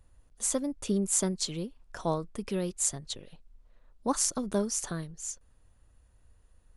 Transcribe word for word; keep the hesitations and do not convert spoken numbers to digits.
The seventeenth century, called the Great Century, was of those times.